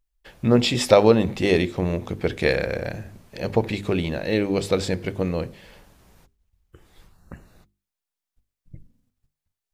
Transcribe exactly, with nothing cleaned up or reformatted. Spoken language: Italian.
Non ci sta volentieri comunque perché è un po' piccolina e vuole stare sempre con noi.